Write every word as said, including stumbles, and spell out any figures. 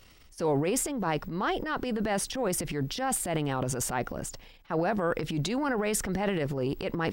So a racing bike might not be the best choice if you're just setting out as a cyclist. However, if you do want to race competitively, it might